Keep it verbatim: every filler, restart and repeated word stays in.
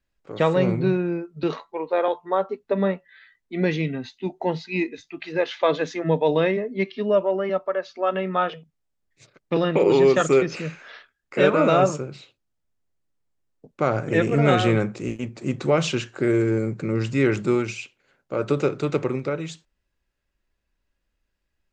Que além Profundo. de, de recrutar automático, também, imagina, se tu conseguir, se tu quiseres, fazes assim uma baleia e aquilo, a baleia aparece lá na imagem, pela inteligência Ouça, artificial. É verdade, caraças. Pá, é i- verdade. imagina-te, e, e tu achas que, que nos dias de hoje, pá, estou-te a estou-te a perguntar isto